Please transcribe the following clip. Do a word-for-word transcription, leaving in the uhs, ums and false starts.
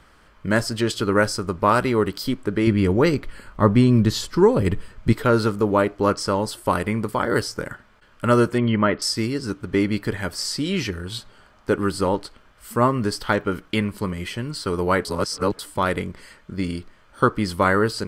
Messages to the rest of the body or to keep the baby awake are being destroyed because of the white blood cells fighting the virus there. Another thing you might see is that the baby could have seizures that result from this type of inflammation, so the white blood cells fighting the herpes virus and